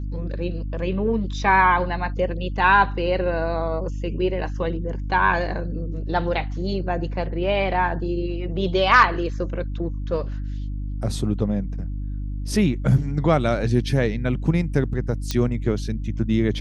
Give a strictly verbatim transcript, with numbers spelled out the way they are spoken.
mm, rin- rinuncia a una maternità per eh, seguire la sua libertà eh, lavorativa, di carriera, di, di ideali soprattutto. Assolutamente. Sì, guarda, cioè in alcune interpretazioni che ho sentito dire